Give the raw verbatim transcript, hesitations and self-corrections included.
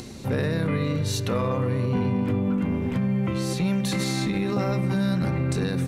fairy story. You seem to see love in a different